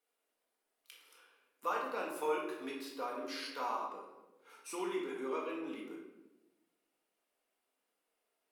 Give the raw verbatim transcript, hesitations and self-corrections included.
Weide dein Volk mit deinem Stabe. So, liebe Hörerinnen, liebe